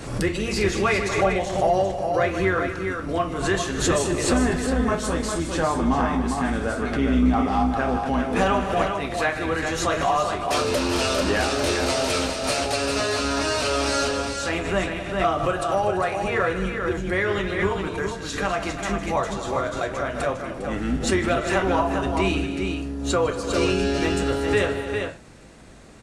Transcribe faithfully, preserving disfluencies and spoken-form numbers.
The easiest way, it's almost all right here in one position. So it's very much like Sweet Child of Mine, just kind of that repeating on the pedal point. Pedal point, exactly what it is, just like Ozzy. Yeah. Same thing, uh, but it's all right here, and there's barely any movement. There's it's kind of like in two parts, is what I try and tell people. Mm-hmm. So you've got a pedal off of the D, so it's D and into the fifth.